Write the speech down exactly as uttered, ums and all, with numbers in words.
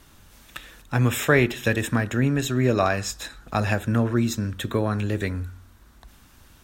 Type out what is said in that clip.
I'm afraid that if my dream is realized, I'll have no reason to go on living.